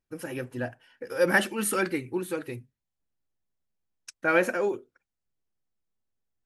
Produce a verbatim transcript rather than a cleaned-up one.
تمسح اجابتي لا. معلش قول السؤال تاني، قول السؤال تاني. طب بس اقول.